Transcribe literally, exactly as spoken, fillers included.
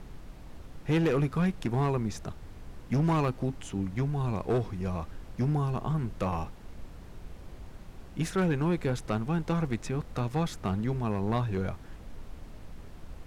Heille oli kaikki valmista. Jumala kutsuu, Jumala ohjaa, Jumala antaa. Israelin oikeastaan vain tarvitsi ottaa vastaan Jumalan lahjoja